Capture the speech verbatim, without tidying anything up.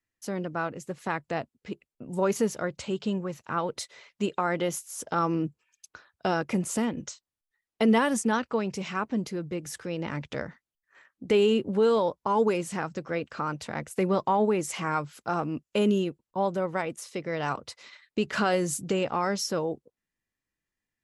concerned about is the fact that p- voices are taken without the artist's um, uh, consent. And that is not going to happen to a big screen actor. They will always have the great contracts. They will always have um, any all their rights figured out because they are so